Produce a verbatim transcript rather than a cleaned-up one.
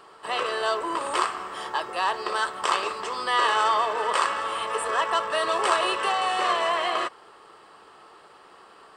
I got my angel now. It's like I've been awakened.